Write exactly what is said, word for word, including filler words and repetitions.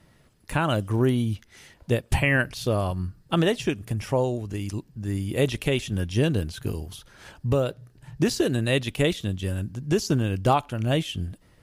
kind of agree that parents, um, I mean, they shouldn't control the the education agenda in schools, but this isn't an education agenda. This is an indoctrination